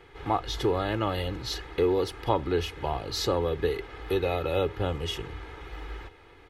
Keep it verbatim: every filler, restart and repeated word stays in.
Much to her annoyance, it was published by Sowerby without her permission.